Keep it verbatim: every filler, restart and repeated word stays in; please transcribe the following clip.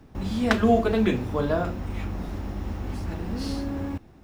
เฮียลูกก็ตั้งหนึ่งคนแล้ว